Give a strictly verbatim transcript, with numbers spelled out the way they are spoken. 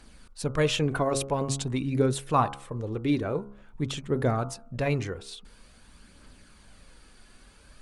Suppression corresponds to the ego's flight from the libido, which it regards dangerous.